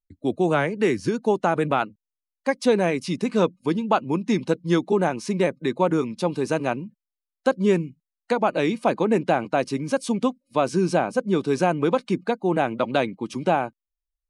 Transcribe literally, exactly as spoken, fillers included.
của cô gái để giữ cô ta bên bạn. Cách chơi này chỉ thích hợp với những bạn muốn tìm thật nhiều cô nàng xinh đẹp để qua đường trong thời gian ngắn. Tất nhiên, các bạn ấy phải có nền tảng tài chính rất sung túc và dư dả rất nhiều thời gian mới bắt kịp các cô nàng đỏng đảnh của chúng ta.